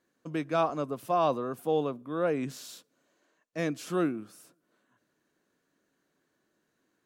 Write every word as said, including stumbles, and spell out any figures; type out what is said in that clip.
begotten of the Father, full of grace and truth.